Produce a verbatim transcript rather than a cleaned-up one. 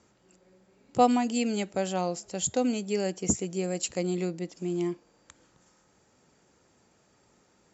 помоги мне пожалуйста, что мне делать если девочка не любит меня